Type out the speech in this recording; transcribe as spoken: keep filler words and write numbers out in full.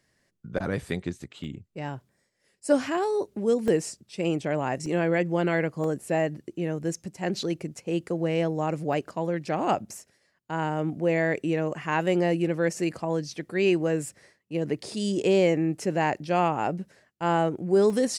that I think is the key. Yeah. So how will this change our lives? You know, I read one article that said, you know, this potentially could take away a lot of white collar jobs, um, where, you know, having a university college degree was, you know, the key in to that job. Um, will this